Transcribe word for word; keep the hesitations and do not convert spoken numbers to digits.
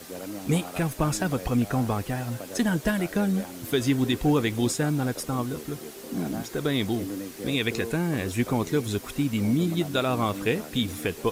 Mais quand vous pensez à votre premier compte bancaire, tu sais, dans le temps à l'école, vous faisiez vos dépôts avec vos scènes dans la petite enveloppe. Hum, c'était bien beau. Mais avec le temps, ce vieux compte-là vous a coûté des milliers de dollars en frais, puis vous ne faites pas